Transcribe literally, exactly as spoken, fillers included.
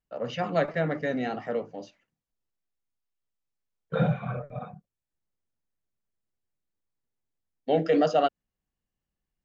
رشح لك كام مكان يعني حلو في مصر. ممكن مثلا